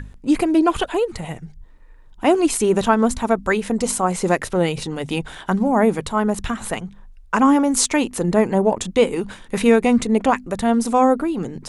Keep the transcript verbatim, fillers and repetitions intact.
You can be not at home to him. I only see that I must have a brief and decisive explanation with you, and moreover time is passing, and I am in straits and don't know what to do if you are going to neglect the terms of our agreement.